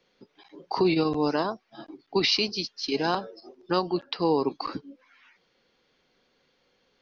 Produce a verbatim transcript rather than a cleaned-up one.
Kuyobora gushyigikira no gutorwa